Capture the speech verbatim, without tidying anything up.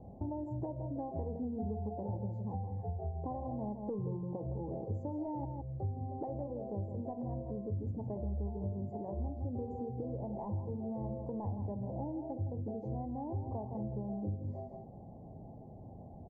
non-stop na pero hinihilo ko talaga siya para mamaya tulog pag-uwi. So yeah, by the way guys, ang dami activities na pwedeng gawin dyan sa loob ng Kinder City, and after niyan, kumain kami and nagpapili siya ng cotton candy.